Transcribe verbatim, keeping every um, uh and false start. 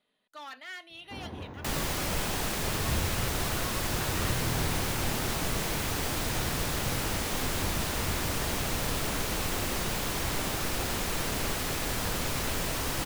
ก่อนหน้านี้ก็ยังเห็นทำ